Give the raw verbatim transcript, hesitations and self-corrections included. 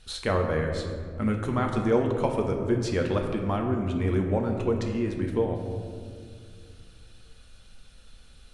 Scarabaeus, and had come out of the old coffer that Vinci had left in my rooms nearly one and twenty years before.